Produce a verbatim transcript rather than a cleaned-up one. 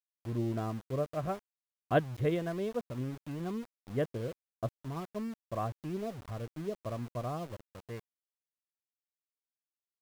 गुरूणां पुरतः अध्ययनमेव समीचीनं यत् अस्माकं प्राचीनभारतीयपरम्परा वर्तते।